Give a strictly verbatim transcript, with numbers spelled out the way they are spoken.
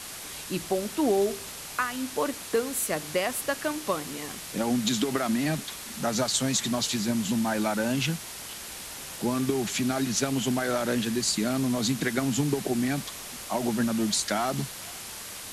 e pontuou a importância desta campanha. É um desdobramento das ações que nós fizemos no Maio Laranja. Quando finalizamos o Maio Laranja desse ano, nós entregamos um documento ao governador do estado,